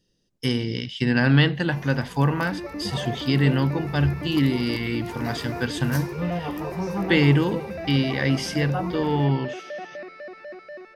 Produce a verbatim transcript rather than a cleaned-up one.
Eh, generalmente las plataformas se sugiere no compartir eh, información personal, pero eh, hay ciertos